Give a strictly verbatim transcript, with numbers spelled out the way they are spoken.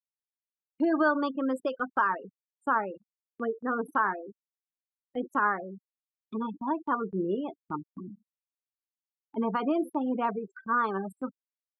Who will make a mistake? Oh, sorry. Sorry. Wait, no, sorry. Wait, sorry. And I feel like that was me at some point. And if I didn't say it every time, I was so